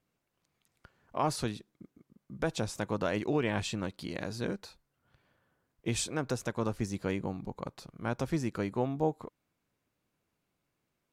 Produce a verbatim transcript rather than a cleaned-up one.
Az, hogy becsesznek oda egy óriási nagy kijelzőt, és nem tesznek oda fizikai gombokat. Mert a fizikai gombok